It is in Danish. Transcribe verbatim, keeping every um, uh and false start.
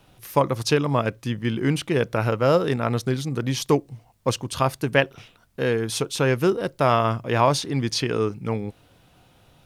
folk, der fortæller mig, at de ville ønske, at der havde været en Anders Nielsen, der lige stod og skulle træffe det valg. Så, så jeg ved, at der, og jeg har også inviteret nogle